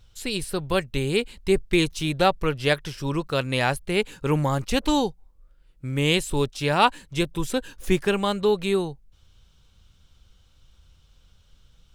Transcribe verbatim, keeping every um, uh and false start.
तुस इस बड्डे ते पेचीदा प्रोजैक्ट शुरू करने आस्तै रोमांचत ओ? में सोचेआ जे तुस फिकरमंद होगेओ।